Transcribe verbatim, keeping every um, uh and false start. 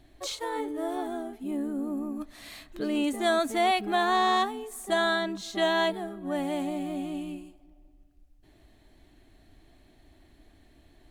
I love you. Please don't take my sunshine away.